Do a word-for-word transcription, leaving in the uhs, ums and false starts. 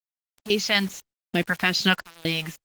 patients, my professional colleagues,